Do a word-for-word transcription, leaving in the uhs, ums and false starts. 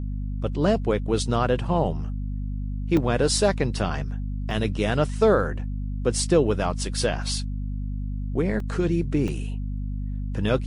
but Lampwick was not at home. He went a second time, and again a third, but still without success. Where could he be? Pinocchio